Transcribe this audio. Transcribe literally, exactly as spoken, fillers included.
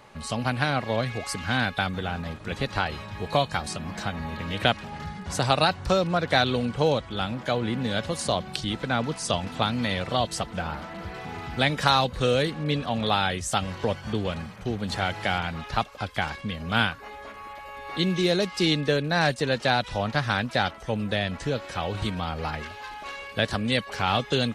สองพันห้าร้อยหกสิบห้าตามเวลาในประเทศไทยหัวข้อข่าวสำคัญในวันนี้ครับสหรัฐเพิ่มมาตรการลงโทษหลังเกาหลีเหนือทดสอบขีปนาวุธสองครั้งในรอบสัปดาห์แหล่งข่าวเผยมินออนไลน์สั่งปลดด่วนผู้บัญชาการทัพอากาศเมียนมาอินเดียและจีนเดินหน้าเจรจาถอนทหารจากพรมแดนเทือกเขาหิมาลัยและทำเนียบขาวเตือน